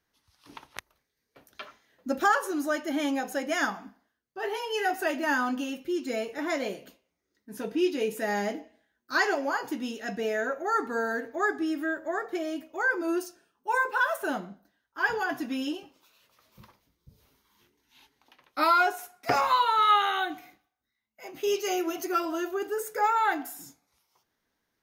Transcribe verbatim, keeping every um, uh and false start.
The possums like to hang upside down, but hanging upside down gave P J a headache. And so P J said, I don't want to be a bear or a bird or a beaver or a pig or a moose or a possum. I want to be a skunk. And P J went to go live with the skunks.